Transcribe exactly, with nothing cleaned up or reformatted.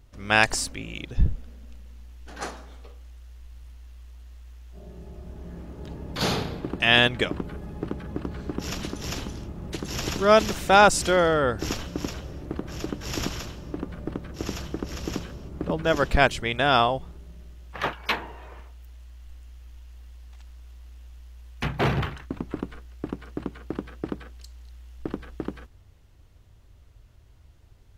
Max speed. And go. Run faster! They'll never catch me now.